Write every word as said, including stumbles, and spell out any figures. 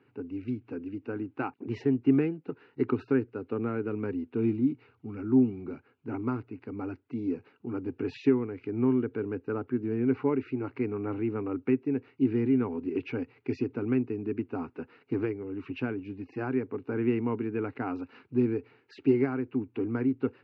di vita, di vitalità, di sentimento, è costretta a tornare dal marito e lì una lunga, drammatica malattia, una depressione che non le permetterà più di venire fuori fino a che non arrivano al pettine i veri nodi, e cioè che si è talmente indebitata che vengono gli ufficiali giudiziari a portare via i mobili della casa, deve spiegare tutto, il marito